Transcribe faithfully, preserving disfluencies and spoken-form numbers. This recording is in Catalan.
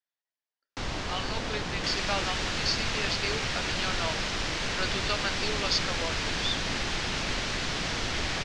El nucli principal del municipi es diu Avinyó Nou, però tothom en diu Les Cabòries.